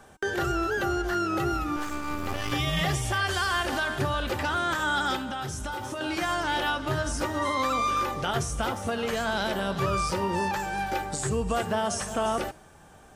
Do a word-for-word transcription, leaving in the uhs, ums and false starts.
داستا فلیارا بزو زوبا داستا